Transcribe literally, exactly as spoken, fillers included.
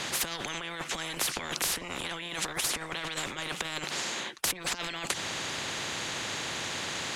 felt when we were playing sports in, you know, university or whatever that might have been, to have an opportunity